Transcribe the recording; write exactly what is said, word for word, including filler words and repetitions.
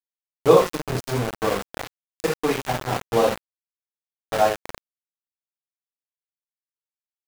Go to a consumer approach. Typically, that's not blood. But I